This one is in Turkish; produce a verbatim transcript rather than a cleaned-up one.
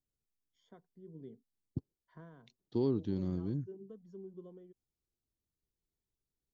Şak diye bulayım. Ha. Doğru diyorsun Onu abi. yazdığında bizim uygulamayı